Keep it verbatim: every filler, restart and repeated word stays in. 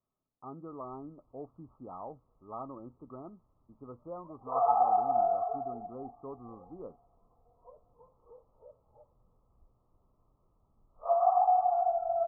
underline oficial lá no Instagram. E se você é um dos nossos alunos aqui do inglês todos os dias,